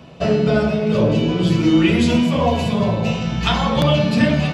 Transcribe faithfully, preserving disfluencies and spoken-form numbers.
Everybody knows the reason for the fall. I want to